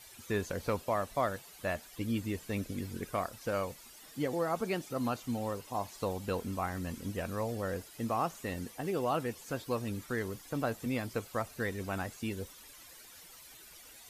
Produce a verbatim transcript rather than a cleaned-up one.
are so far apart that the easiest thing to use is a car. So yeah, we're up against a much more hostile built environment in general, whereas in Boston, I think a lot of it's such low-hanging fruit. Sometimes to me, I'm so frustrated when I see this